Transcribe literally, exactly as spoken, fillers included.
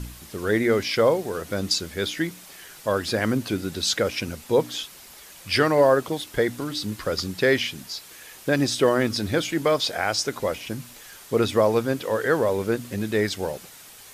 the radio show where events of history are examined through the discussion of books, journal articles, papers, and presentations. Then historians and history buffs ask the question, what is relevant or irrelevant in today's world?